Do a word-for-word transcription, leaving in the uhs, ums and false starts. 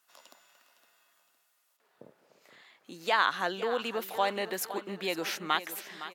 Ja, hallo liebe Freunde des guten Biergeschmacks.